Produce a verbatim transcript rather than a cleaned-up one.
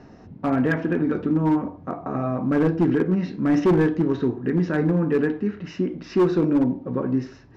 Uh, then after that we got to know uh, uh, my relative. That means my same relative also. That means I know the relative. She she also know about this